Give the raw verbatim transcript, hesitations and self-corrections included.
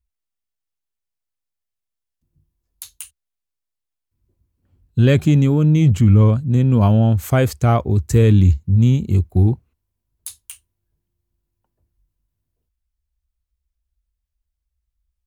Lekki ni ó ní jùlọ nínú àwọn five star hòtẹ́ẹ̀lì ní Èkó.